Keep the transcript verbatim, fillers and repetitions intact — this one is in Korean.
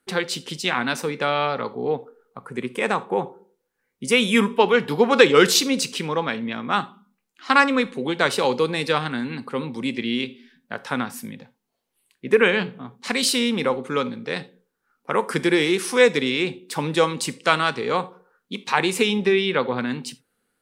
잘 지키지 않아서이다 라고 그들이 깨닫고 이제 이 율법을 누구보다 열심히 지킴으로 말미암아 하나님의 복을 다시 얻어내자 하는 그런 무리들이 나타났습니다. 이들을 파리시임이라고 불렀는데 바로 그들의 후예들이 점점 집단화되어 이 바리새인들이라고 하는 집